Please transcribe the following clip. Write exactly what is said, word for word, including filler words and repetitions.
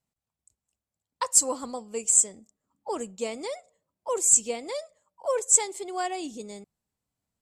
Ad twehmeḍ deg-sen, ur gganen, ur sganen, ur ttanfen war ayen gnen.